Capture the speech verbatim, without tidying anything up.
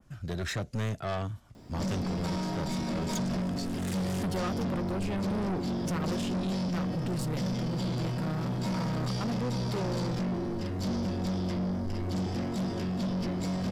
jde do šatny a má ten kontakt. Dělá to proto, že mu záleží na odezvě toho člověka, anebo to